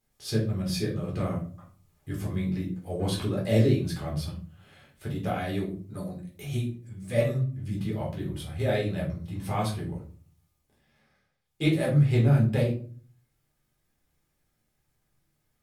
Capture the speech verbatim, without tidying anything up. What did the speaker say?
Selv når man ser noget, der jo formentlig overskrider alle ens grænser. Fordi der er jo nogle helt vanvittige oplevelser. Her er en af dem. Din far skriver. Et af dem hænder en dag,